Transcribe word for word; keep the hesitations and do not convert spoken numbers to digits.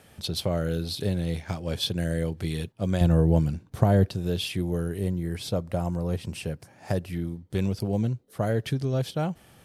as far as in a hot wife scenario, be it a man or a woman. Prior to this, you were in your sub-dom relationship. Had you been with a woman prior to the lifestyle?